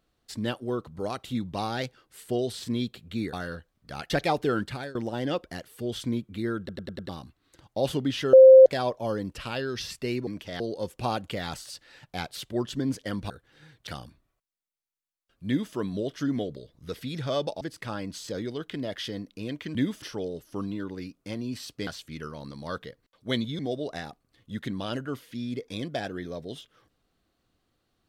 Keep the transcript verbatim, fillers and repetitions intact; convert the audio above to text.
Network, brought to you by Full Sneak Gear. Check out their entire lineup at full sneak gear dot com. Also be sure to check out our entire stable of podcasts at sportsmans empire dot com. New from Moultrie Mobile, the feed hub of its kind cellular connection and control for nearly any spin feeder on the market. When you use mobile app, you can monitor feed and battery levels,